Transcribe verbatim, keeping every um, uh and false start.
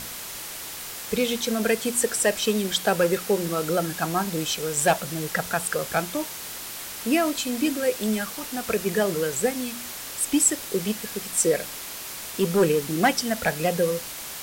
Прежде чем обратиться к сообщениям штаба Верховного Главнокомандующего Западного и Кавказского фронтов, я очень бегло и неохотно пробегал глазами список убитых офицеров и более внимательно проглядывал